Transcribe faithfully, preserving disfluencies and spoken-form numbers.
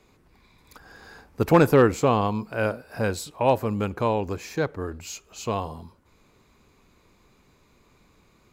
The twenty-third Psalm uh, has often been called the Shepherd's Psalm.